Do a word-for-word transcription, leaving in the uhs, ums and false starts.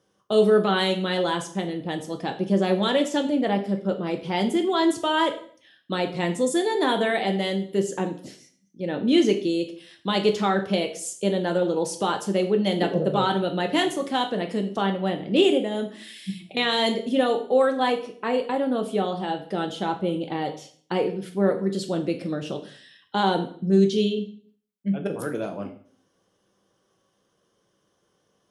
over buying my last pen and pencil cup because I wanted something that I could put my pens in one spot, my pencils in another, and then this, I'm, you know, music geek, my guitar picks in another little spot so they wouldn't end up at the bottom of my pencil cup and I couldn't find them when I needed them. And, you know, or like, I, I don't know if y'all have gone shopping at, I we're, we're just one big commercial, um, Muji. I've never heard of that one.